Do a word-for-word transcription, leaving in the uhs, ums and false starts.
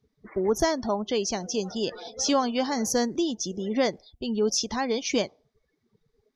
不赞同这项建议，希望约翰森立即离任，并由其他人选。